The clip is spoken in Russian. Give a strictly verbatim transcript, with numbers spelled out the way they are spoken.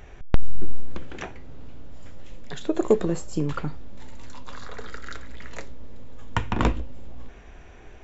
Что такое пластинка?